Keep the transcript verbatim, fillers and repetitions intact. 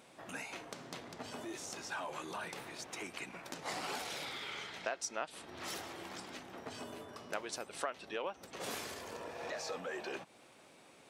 This is how a life is taken. That's enough. Now we just have the front to deal with. Decimated.